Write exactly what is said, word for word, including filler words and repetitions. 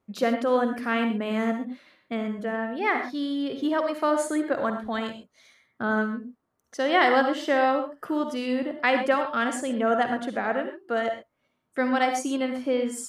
gentle and kind man. And uh, yeah, he he helped me fall asleep at one point. Um, so yeah, I love his show. Cool dude. I don't honestly know that much about him, but from what I've seen of his